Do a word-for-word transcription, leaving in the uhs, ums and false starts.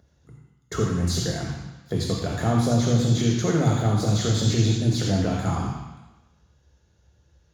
Twitter and Instagram. Facebook.com slash Wrestling Cheers, Twitter.com slash Wrestling Cheers, and Instagram dot com.